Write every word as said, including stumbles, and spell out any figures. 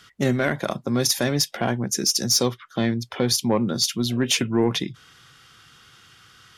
In America, the most famous pragmatist and self-proclaimed postmodernist was Richard Rorty.